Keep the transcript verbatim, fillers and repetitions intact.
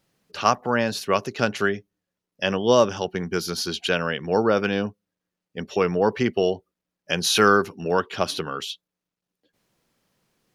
top brands throughout the country and love helping businesses generate more revenue, employ more people, and serve more customers.